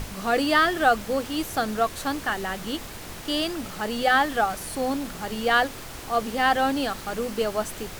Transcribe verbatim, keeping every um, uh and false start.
घडियाल र गोही संरक्षणका लागि केन घरियाल र सोन घरियाल अभयारण्यहरू व्यवस्थित